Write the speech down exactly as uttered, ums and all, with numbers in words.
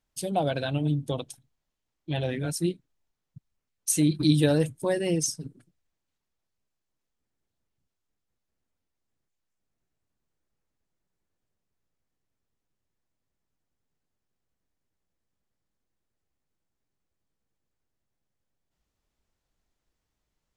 Eso la verdad no me importa. Me lo digo así. Sí, y yo después de eso,